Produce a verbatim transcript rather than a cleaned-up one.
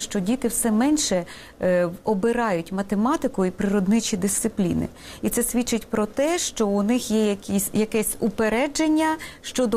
що діти все менше е, обирають математику і природничі дисципліни. І це свідчить про те, що у них є якісь, якесь упередження щодо